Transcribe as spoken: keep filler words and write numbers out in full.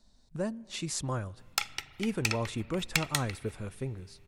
Then she smiled, even while she brushed her eyes with her fingers.